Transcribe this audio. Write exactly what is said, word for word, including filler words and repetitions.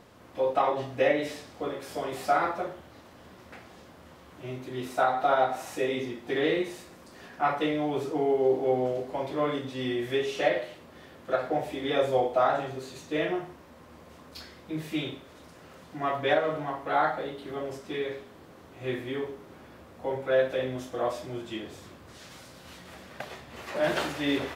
total de dez conexões SATA, entre SATA seis e três. Ah, tem os, o, o controle de V check para conferir as voltagens do sistema. Enfim, uma bela de uma placa aí que vamos ter review completa aí nos próximos dias. Antes de